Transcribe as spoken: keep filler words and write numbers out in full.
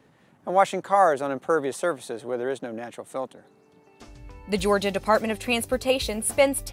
and washing cars on impervious surfaces where there is no natural filter. The Georgia Department of Transportation spends